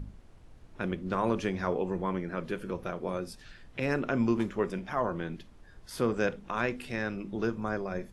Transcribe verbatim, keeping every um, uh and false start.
I'm acknowledging how overwhelming and how difficult that was, and I'm moving towards empowerment so that I can live my life